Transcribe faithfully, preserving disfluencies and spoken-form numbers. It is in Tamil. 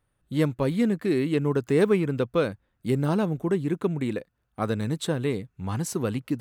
என் பையனுக்கு என்னோட தேவை இருந்தப்ப என்னால அவன் கூட இருக்க முடியல, அத நெனச்சாலே மனசு வலிக்குது.